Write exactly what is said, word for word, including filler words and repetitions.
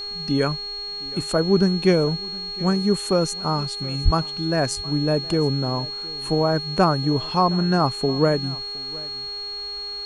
Dear, if I wouldn't go when you first asked me, much less will I go now, for I have done you harm enough already.